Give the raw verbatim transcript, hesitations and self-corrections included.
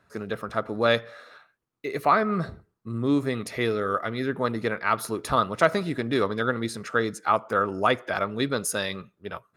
in a different type of way. If I'm moving Taylor, I'm either going to get an absolute ton, which I think you can do. I mean, there are going to be some trades out there like that. And we've been saying, you know,